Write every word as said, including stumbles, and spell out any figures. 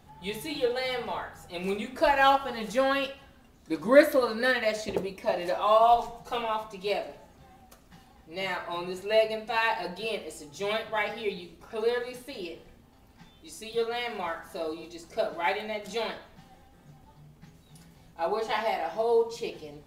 You see your landmarks. And when you cut off in a joint, the gristle and none of that should be cut. It'll all come off together. Now, on this leg and thigh, again, it's a joint right here. You clearly see it. You see your landmark, so you just cut right in that joint. I wish I had a whole chicken.